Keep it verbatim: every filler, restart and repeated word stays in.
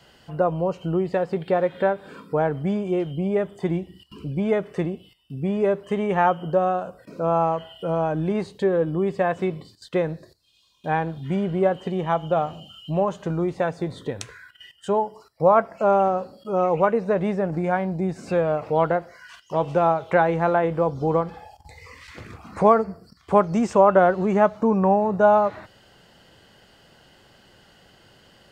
the most Lewis acid character, where B F three B F three B F three have the uh, uh, least uh, Lewis acid strength, and B B R three have the most Lewis acid strength. So what uh, uh, what is the reason behind this uh, order of the trihalide of boron? For for this order we have to know the